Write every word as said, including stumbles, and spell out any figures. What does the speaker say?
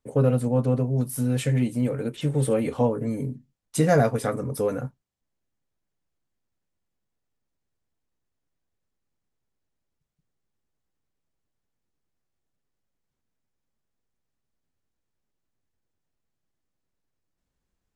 获得了足够多的物资，甚至已经有了个庇护所以后，你接下来会想怎么做呢？